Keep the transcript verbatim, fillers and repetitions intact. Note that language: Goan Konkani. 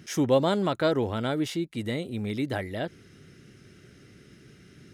शुभमान म्हाका रोहनाविशीं कितेंय ईमेली धाडल्यात?